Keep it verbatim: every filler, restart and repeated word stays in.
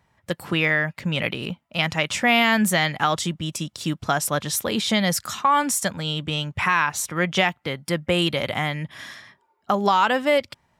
the queer community. Anti-trans and L G B T Q plus legislation is constantly being passed, rejected, debated, and a lot of it